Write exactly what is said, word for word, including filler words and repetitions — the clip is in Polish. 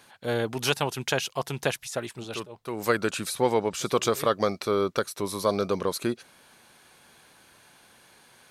budżetem, o tym, też, o tym też pisaliśmy zresztą. Tu, tu wejdę ci w słowo, bo przytoczę fragment tekstu Zuzanny Dąbrowskiej.